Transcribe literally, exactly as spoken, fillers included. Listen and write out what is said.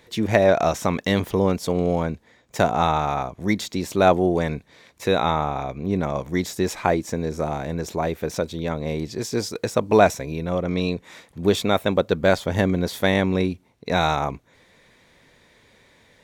you had uh, some influence on to uh, reach this level and to uh, you know reach this heights in his uh, in his life at such a young age. It's just it's a blessing, you know what I mean. Wish nothing but the best for him and his family. Um,